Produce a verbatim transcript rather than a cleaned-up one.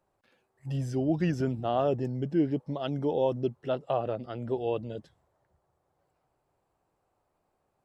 Die Sori sind nahe den Mittelrippen angeordnet Blattadern angeordnet.